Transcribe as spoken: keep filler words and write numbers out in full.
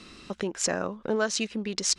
I think so, unless you can be dis-